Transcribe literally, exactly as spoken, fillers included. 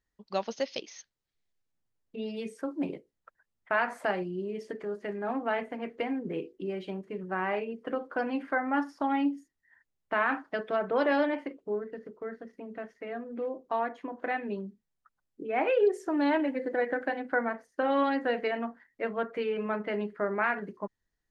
igual você fez. Isso mesmo. Faça isso que você não vai se arrepender. E a gente vai trocando informações, tá? Eu tô adorando esse curso. Esse curso, assim, tá sendo ótimo para mim. E é isso, né, amiga? Você vai trocando informações, vai vendo, eu vou te mantendo informado de como